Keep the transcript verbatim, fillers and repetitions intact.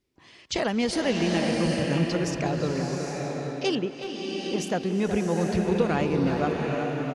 C'è la mia sorellina che rompe tanto le scatole e lì è stato il mio primo contributo Rai che mi ha dato.